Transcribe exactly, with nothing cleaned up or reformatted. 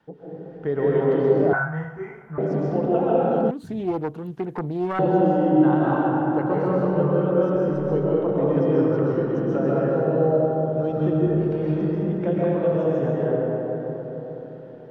Pero entonces realmente no les importa si el otro no tiene comida, nada. Ya cuando son más grandes sí se puede compartir eso, pero si no, o sea, ya no, no identifican como la necesidad.